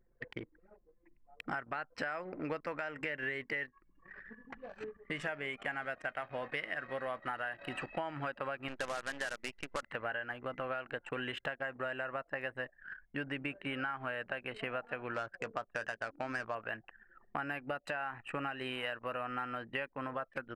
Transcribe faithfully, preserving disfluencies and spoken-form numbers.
কি। আর বাচ্চাও গতকালকের রেটের হিসাবেই কেনা বেচাটা হবে, এরপরও আপনারা কিছু কম হয়তো বা কিনতে পারবেন যারা বিক্রি করতে পারে নাই। গতকালকে চল্লিশ টাকায় ব্রয়লার বাচ্চা গেছে, যদি বিক্রি না হয়ে থাকে সেই বাচ্চাগুলো আজকে পাঁচ ছয় টাকা কমে পাবেন। অনেক বাচ্চা সোনালি, এরপরে অন্যান্য যে কোনো বাচ্চা